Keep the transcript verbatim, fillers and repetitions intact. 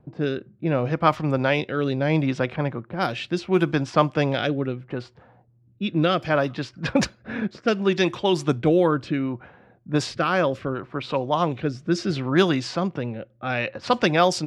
to, you know, hip hop from the ni- early nineties, I kind of go, gosh, this would have been something I would have just eaten up had I just suddenly didn't close the door to this style for, for so long, because this is really something I something else